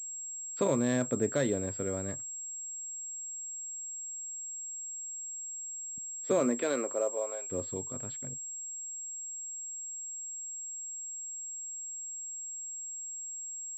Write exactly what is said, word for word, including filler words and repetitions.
そうね。やっぱでかいよね、それはね。そうね。去年のカラバオのエンドはそうか、確かに。